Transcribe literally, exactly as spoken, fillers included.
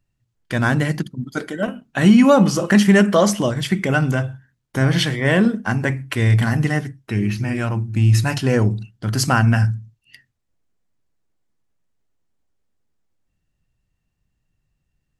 كان عندي حته كمبيوتر كده، ايوه بالظبط، ما كانش في نت اصلا، ما كانش في الكلام ده. انت يا باشا شغال عندك، كان عندي لعبه اسمها إيه يا ربي، اسمها كلاو، لو تسمع عنها.